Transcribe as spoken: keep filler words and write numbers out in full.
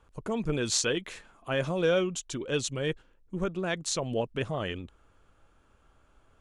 For company's sake, I hallooed to Esme, who had lagged somewhat behind.